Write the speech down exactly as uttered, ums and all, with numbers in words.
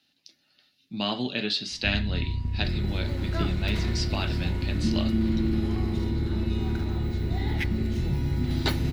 Marvel editor Stan Lee had him work with the Amazing Spider-Man penciler.